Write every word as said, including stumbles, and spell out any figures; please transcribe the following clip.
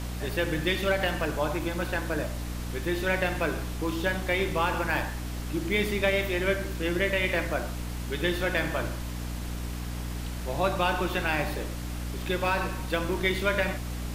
जैसे विद्येश्वरा टेम्पल बहुत ही famous temple है, विद्येश्वरा टेम्पल क्वेश्चन कई बार बना है, यूपीएससी का ये फेवरेट फेवरेट है ये टेम्पल, विद्येश्वर टेम्पल बहुत बार क्वेश्चन आया इससे। उसके बाद जम्बुकेश्वर टेम्पल,